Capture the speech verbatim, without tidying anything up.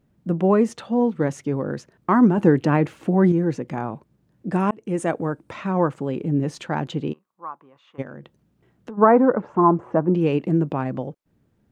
The boys told rescuers, "Our mother died four years ago." God is at work powerfully in this tragedy, Rabia shared. The writer of Psalm seventy-eight in the Bible